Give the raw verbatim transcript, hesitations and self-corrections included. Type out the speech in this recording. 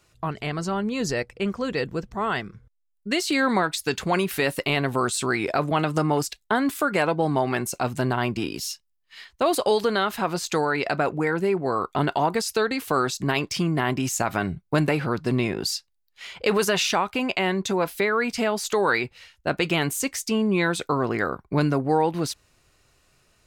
on Amazon Music, included with Prime. This year marks the twenty-fifth anniversary of one of the most unforgettable moments of the nineties. Those old enough have a story about where they were on August thirty-first, nineteen ninety-seven, when they heard the news. It was a shocking end to a fairy tale story that began sixteen years earlier, when the world was